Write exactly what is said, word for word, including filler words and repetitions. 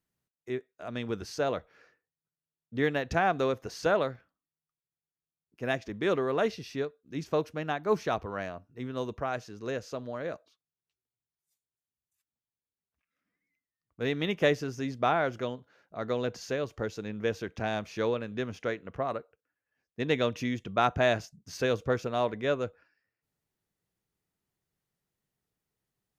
It, I mean, with the seller. During that time, though, if the seller can actually build a relationship, these folks may not go shop around, even though the price is less somewhere else. But in many cases, these buyers going, are going to let the salesperson invest their time showing and demonstrating the product. Then they're going to choose to bypass the salesperson altogether